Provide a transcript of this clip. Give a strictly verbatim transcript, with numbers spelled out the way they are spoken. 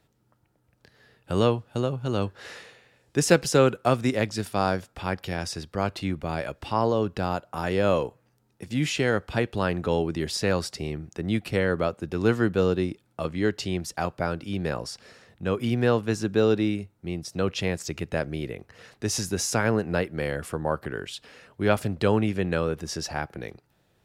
Hello, hello, hello. This episode of the Exit five podcast is brought to you by Apollo dot io. If you share a pipeline goal with your sales team, then you care about the deliverability of your team's outbound emails. No email visibility means no chance to get that meeting. This is the silent nightmare for marketers. We often don't even know that this is happening.